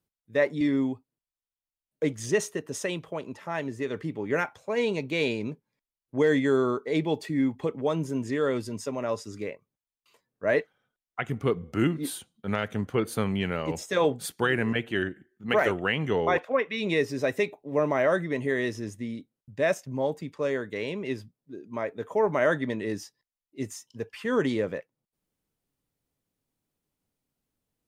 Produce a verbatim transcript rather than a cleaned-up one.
that you exist at the same point in time as the other people. You're not playing a game where you're able to put ones and zeros in someone else's game, right? I can put boots you, and I can put some, you know, it's still spray to make your make right. the rain go. My point being is, is I think where my argument here is, is the best multiplayer game is my the core of my argument is it's the purity of it.